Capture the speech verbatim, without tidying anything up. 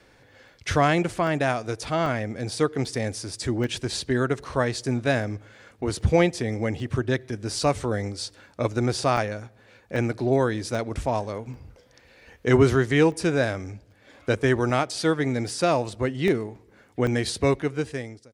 trying to find out the time and circumstances to which the Spirit of Christ in them was pointing when he predicted the sufferings of the Messiah and the glories that would follow. It was revealed to them that they were not serving themselves but you when they spoke of the things that